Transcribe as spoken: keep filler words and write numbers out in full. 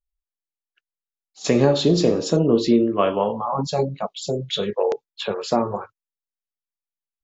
乘客選乘新路線來往馬鞍山及深水埗長沙灣